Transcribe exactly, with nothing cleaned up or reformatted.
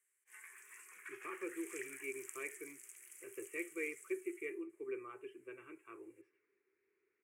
Die Fahrversuche hingegen zeigten, dass der Segway prinzipiell unproblematisch in seiner Handhabung ist.